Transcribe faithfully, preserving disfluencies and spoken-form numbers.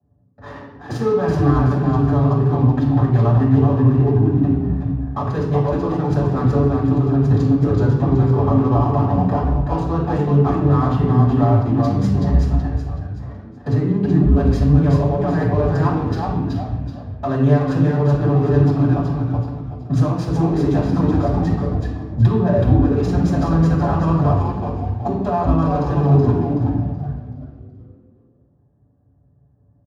Ale nějak se nepodařilo vyjednat. Vzal se svou šťastnou kartu. Druhé vůbec jsem se ale nedokázal dva. Kutávala na temnou dobu.